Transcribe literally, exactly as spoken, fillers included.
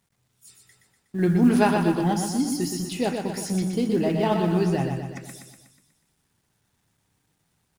Le boulevard de Drancy se situe à proximité de la gare de Lauzal.